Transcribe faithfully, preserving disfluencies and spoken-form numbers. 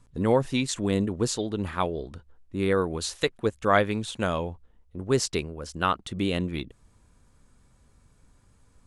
The northeast wind whistled and howled. The air was thick with driving snow, and Wisting was not to be envied.